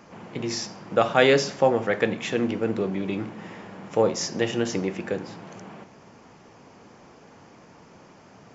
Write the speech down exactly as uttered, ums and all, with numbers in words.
It is the highest form of recognition given to a building for its national significance.